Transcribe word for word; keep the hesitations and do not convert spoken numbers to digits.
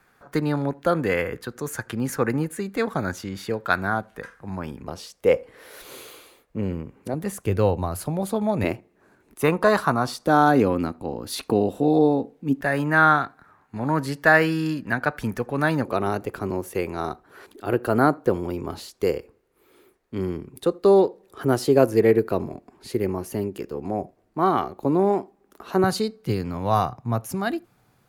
勝手に思ったんで、ちょっと先にそれについてお話ししようかなって思いまして、うん、なんですけど、まあそもそもね、前回話したようなこう思考法みたいなもの自体なんかピンとこないのかなって可能性があるかなって思いまして、うん、ちょっと話がずれるかもしれませんけども、まあこの話っていうのは、まあ、つまり